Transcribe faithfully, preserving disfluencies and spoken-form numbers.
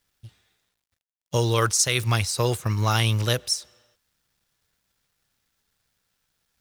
O Lord, save my soul from lying lips.